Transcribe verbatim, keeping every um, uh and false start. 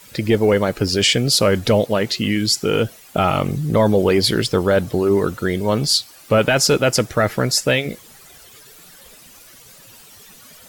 to give away my position, so I don't like to use the um, normal lasers, the red, blue, or green ones. But that's a, that's a preference thing.